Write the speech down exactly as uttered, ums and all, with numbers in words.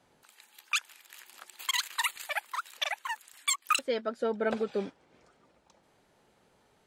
Kasi pag sobrang gutom,